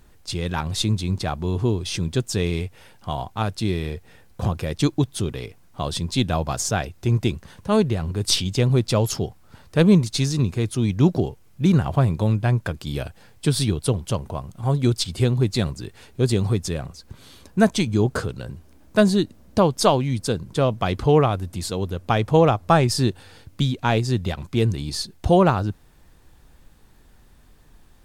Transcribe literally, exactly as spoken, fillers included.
一个人心情食无好，想足济，吼啊，这个、看起来就无助嘞，好，甚至流目屎等等，它会两个期间会交错。但是其实你可以注意，如果你哪发现讲咱自己啊，就是有这种状况，然后有几天会这样子，有几天会这样子，那就有可能。但是到躁郁症叫 bipolar 的 disorder，bipolar bi 是 bi 是两边的意思 ，polar 是